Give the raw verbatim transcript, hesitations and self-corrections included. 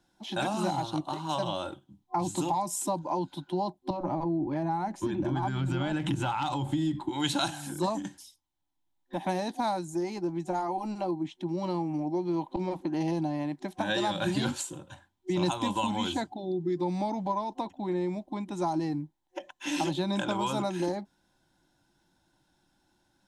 عشان تحزق، عشان اه تكسب، اه او بالظبط. تتعصب او تتوتر، او يعني على عكس وإن- الالعاب وإن زمايلك دلوقتي. يزعقوا فيك ومش عارف. بالظبط. احنا هندفع ازاي؟ ده بيزعقونا وبيشتمونا، والموضوع بيبقى قمة في الإهانة. يعني بتفتح تلعب ايوه ايوه، جيمين، بص- بصراحه الموضوع بينتفوا مؤذي. ريشك وبيدمروا براءتك وينيموك وانت زعلان، علشان انت خلي بالك. مثلا لعبت.